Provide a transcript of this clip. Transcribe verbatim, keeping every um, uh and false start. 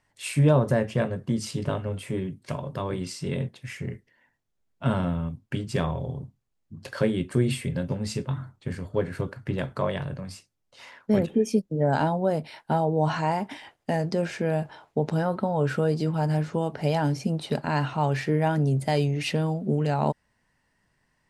需要在这样的地气当中去找到一些就是，呃，比较可以追寻的东西吧，就是或者说比较高雅的东西。我对，觉得，谢谢你的安慰啊、我还，呃，就是我朋友跟我说一句话，他说培养兴趣爱好是让你在余生无聊。